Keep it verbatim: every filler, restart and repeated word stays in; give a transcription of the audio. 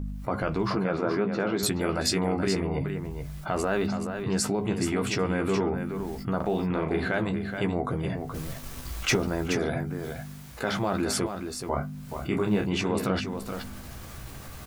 пока душу не разорвет тяжестью невыносимого бремени, а зависть не слопнет ее в черную дыру, наполненную грехами и муками. Черная дыра. Кошмар для сущего, ибо нет ничего страшного.